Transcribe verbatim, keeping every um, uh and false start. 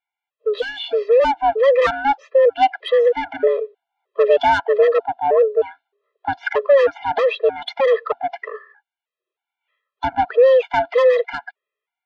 Dziś znowu wygram nocny bieg przez Wydmy, powiedziała pewnego popołudnia, podskakując radośnie na czterech kopytkach. Obok niej stał trener Kak.